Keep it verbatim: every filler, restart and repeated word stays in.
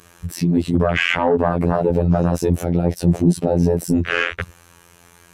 ziemlich überschaubar, gerade wenn wir das im Vergleich zum Fußball setzen.